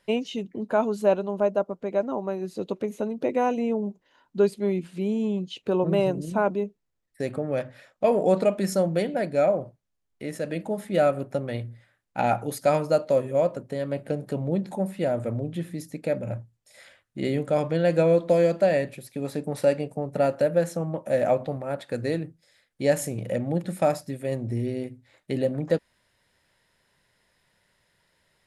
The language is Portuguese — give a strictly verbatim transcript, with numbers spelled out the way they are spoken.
Gente, um carro zero não vai dar pra pegar não, mas eu tô pensando em pegar ali um dois mil e vinte, pelo menos, Uhum. sabe? Sei como é. Ó, outra opção bem legal, esse é bem confiável também. Ah, os carros da Toyota têm a mecânica muito confiável, é muito difícil de quebrar. E aí um carro bem legal é o Toyota Etios, que você consegue encontrar até versão é, automática dele. E assim, é muito fácil de vender, ele é muito